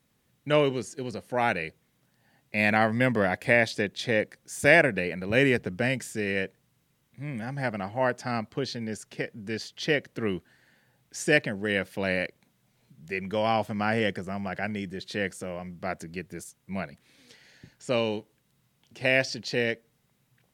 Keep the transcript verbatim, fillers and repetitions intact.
No, it was it was a Friday. And I remember I cashed that check Saturday, and the lady at the bank said, hmm, I'm having a hard time pushing this this check through. Second red flag didn't go off in my head because I'm like, I need this check, so I'm about to get this money. So cashed the check,